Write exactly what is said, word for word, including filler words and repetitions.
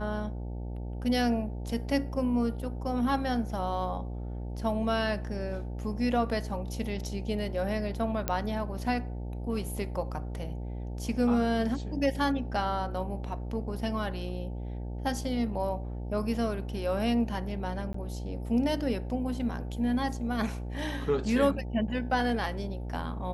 아, 그냥 재택근무 조금 하면서 정말 그 북유럽의 정치를 즐기는 여행을 정말 많이 하고 살고 있을 것 같아. 아, 지금은 그치. 한국에 사니까 너무 바쁘고 생활이 사실 뭐 여기서 이렇게 여행 다닐 만한 곳이 국내도 예쁜 곳이 많기는 하지만 그렇지. 유럽의 견줄 바는 아니니까. 어,